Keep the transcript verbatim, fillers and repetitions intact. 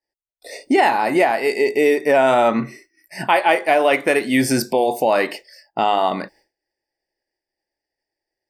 Yeah, yeah. It, it, it, um, I, I, I like that it uses both like um,